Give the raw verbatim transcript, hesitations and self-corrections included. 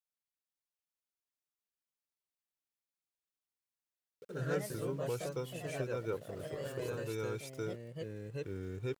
Her sezon baştan bir şeyler yapmaya çalışıyorlar veya işte e, hep